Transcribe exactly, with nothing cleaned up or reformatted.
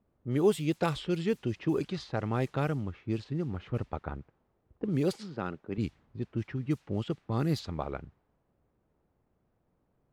مےٚ اوس یہ تاثر ز تہۍ چھو أکس سرمایہ کار مشیر سٕندِ مشورٕ پکان، تہٕ مےٚ ٲس نہٕ زانٛکٲری ز تہۍ چھو یہ پونٛسہٕ پانے سنبالان۔